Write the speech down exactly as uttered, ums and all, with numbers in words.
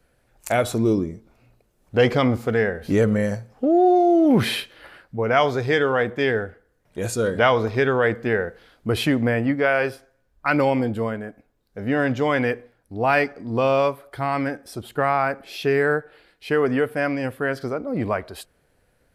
Absolutely. They coming for theirs. Yeah, man. Whoosh. Boy, that was a hitter right there. Yes, sir. That was a hitter right there. But shoot, man, you guys, I know I'm enjoying it. If you're enjoying it, like, love, comment, subscribe, share. Share with your family and friends, because I know you like this.